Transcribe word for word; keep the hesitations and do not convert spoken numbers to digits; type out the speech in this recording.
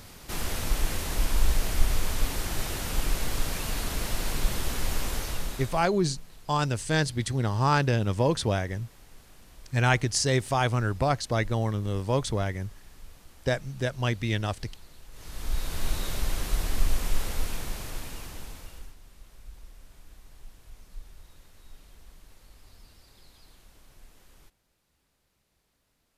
If I was on the fence between a Honda and a Volkswagen, and I could save five hundred bucks by going into the Volkswagen, that that might be enough to.